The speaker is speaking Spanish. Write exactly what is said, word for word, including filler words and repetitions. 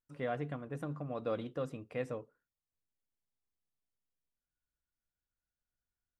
que básicamente son como Doritos sin queso.